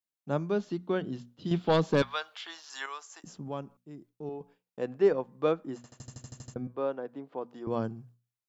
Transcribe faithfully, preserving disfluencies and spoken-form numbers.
Number sequence is T four seven three zero six one eight O and date of birth is December nineteen forty-one.